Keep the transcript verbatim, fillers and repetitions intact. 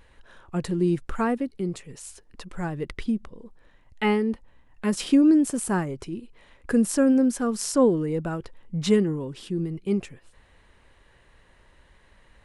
are to leave private interests to private people, and, as human society, concern themselves solely about general human interests.